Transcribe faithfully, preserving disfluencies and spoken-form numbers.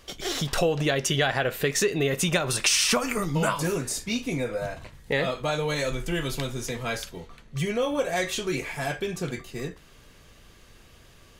he told the I T guy how to fix it, and the I T guy was like, "Shut your mouth." Oh, Dylan, speaking of that, yeah. Uh, by the way, uh, the three of us went to the same high school. Do you know what actually happened to the kid?